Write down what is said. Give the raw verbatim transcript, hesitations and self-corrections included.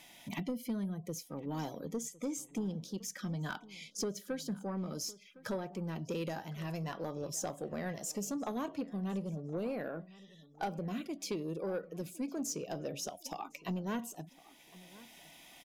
I've been feeling like this for a while, or this this theme keeps coming up. So it's first and foremost collecting that data and having that level of self-awareness, because some a lot of people are not even aware of the magnitude or the frequency of their self-talk. I mean, that's a